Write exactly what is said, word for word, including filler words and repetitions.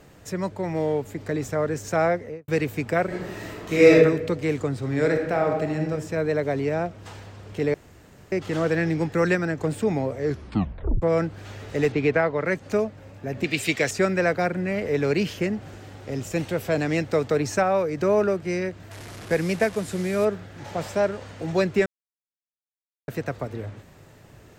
Hacemos como fiscalizadores S A C verificar que el producto que el consumidor está obteniendo sea de la calidad que, le, que no va a tener ningún problema en el consumo, con el etiquetado correcto, la tipificación de la carne, el origen, el centro de faenamiento autorizado y todo lo que permita al consumidor pasar un buen tiempo en las fiestas patrias.